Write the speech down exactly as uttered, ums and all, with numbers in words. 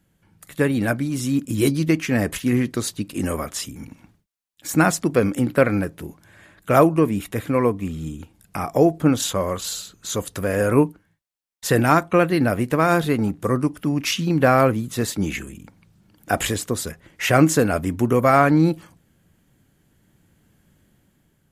který nabízí jedinečné příležitosti k inovacím. S nástupem internetu, cloudových technologií a open source softwaru se náklady na vytváření produktů čím dál více snižují. A přesto se šance na vybudování